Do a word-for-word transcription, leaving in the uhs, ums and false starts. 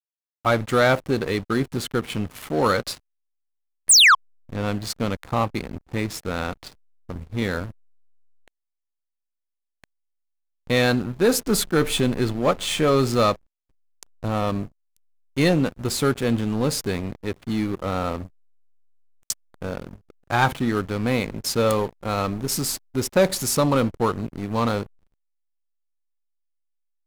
I've drafted a brief description for it, and I'm just going to copy and paste that from here. And this description is what shows up um, in the search engine listing if you uh, uh, after your domain. So um, this is this text is somewhat important. You want to